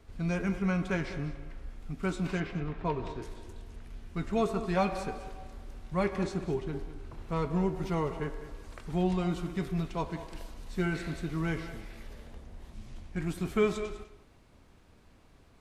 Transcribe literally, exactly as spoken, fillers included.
in their implementation and presentation of a policy, which was at the outset rightly supported by a broad majority of all those who had given the topic serious consideration. It was the first